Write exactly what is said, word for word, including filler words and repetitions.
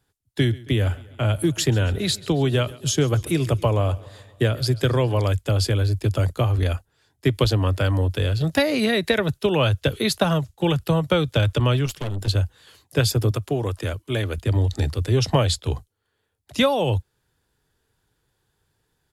tyyppiä ää, yksinään istuu ja syövät iltapalaa ja sitten rouva laittaa siellä sitten jotain kahvia tippasemaan tai muuta. Ja sanoo, että hei, hei, tervetuloa, että istahan kuule tuohon pöytään, että mä oon just lainnut tässä, tässä tuota puurot ja leivät ja muut, niin tuota, jos maistuu. Joo.